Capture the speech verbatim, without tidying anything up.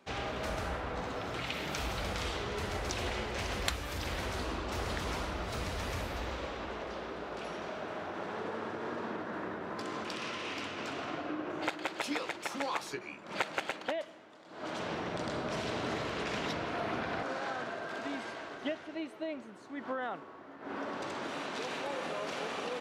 Killtrocity. Hit. These, get to these things and sweep around.